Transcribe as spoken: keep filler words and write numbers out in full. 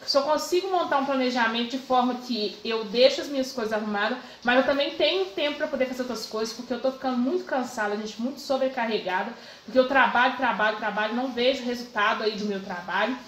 Se eu consigo montar um planejamento de forma que eu deixo as minhas coisas arrumadas, mas eu também tenho tempo para poder fazer outras coisas, porque eu tô ficando muito cansada, gente, muito sobrecarregada, porque eu trabalho, trabalho, trabalho, não vejo resultado aí do meu trabalho.